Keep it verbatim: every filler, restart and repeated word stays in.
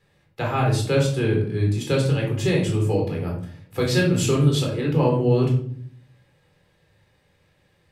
der har det største, øh, de største rekrutteringsudfordringer. For eksempel sundheds- og ældreområdet.